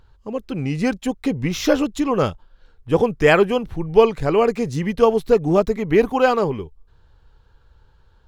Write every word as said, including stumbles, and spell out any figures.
আমার তো নিজের চোখকে বিশ্বাস হচ্ছিল না যখন তেরো জন ফুটবল খেলোয়াড়কে জীবিত অবস্থায় গুহা থেকে বের করে আনা হল!